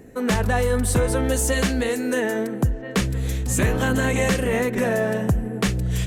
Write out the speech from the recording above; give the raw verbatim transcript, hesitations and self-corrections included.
Әрдайым сөзімі сен менің, сен ғана керегі.